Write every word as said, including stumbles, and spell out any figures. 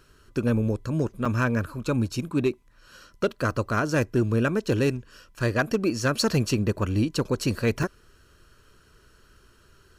Từ ngày mùng một tháng một năm hai nghìn không trăm mười chín quy định, tất cả tàu cá dài từ mười lăm mét trở lên phải gắn thiết bị giám sát hành trình để quản lý trong quá trình khai thác.